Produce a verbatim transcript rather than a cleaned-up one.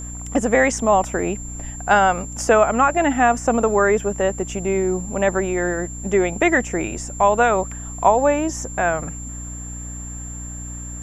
It's a very small tree. Um, so I'm not going to have some of the worries with it that you do whenever you're doing bigger trees, although always um,